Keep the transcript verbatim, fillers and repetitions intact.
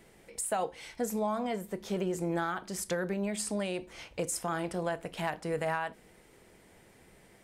So as long as the kitty's not disturbing your sleep, it's fine to let the cat do that.